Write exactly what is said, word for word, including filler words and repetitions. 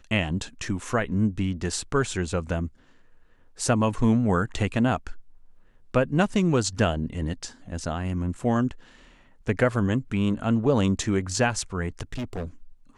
and to frighten the dispersers of them, some of whom were taken up. But nothing was done in it, as I am informed, the government being unwilling to exasperate the people,